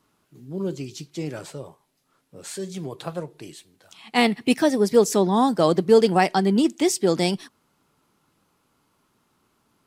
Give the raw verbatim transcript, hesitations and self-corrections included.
무너지기 직전이라서 쓰지 못하도록 돼 있습니다. And because it was built so long ago, the building right underneath this building